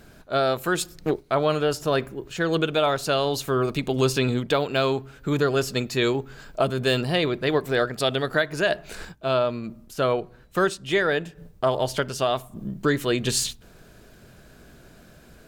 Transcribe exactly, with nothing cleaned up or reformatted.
Uh, first, I wanted us to like share a little bit about ourselves for the people listening who don't know who they're listening to, other than, hey, they work for the Arkansas Democrat Gazette. Um, so first, Jared, I'll, I'll start this off briefly. Just